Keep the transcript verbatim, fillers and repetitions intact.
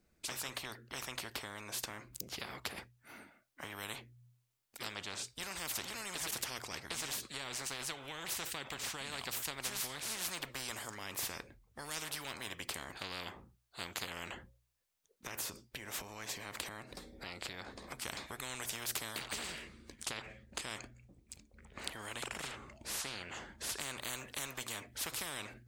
I think you're, I think you're Karen this time. Yeah, okay. Are you ready? Let me just... You don't have to, you don't even have to talk like her. Is it, yeah, I was gonna say, is it worse if I portray like a feminine just, voice? You just need to be in her mindset. Or rather, do you want me to be Karen? Hello, I'm Karen. That's a beautiful voice you have, Karen. Thank you. Okay, we're going with you as Karen. Okay. Okay. You ready? Scene. And, and, and begin. So, Karen,